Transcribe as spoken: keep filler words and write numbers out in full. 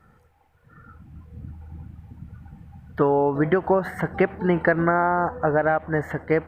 तो वीडियो को स्किप नहीं करना। अगर आपने स्किप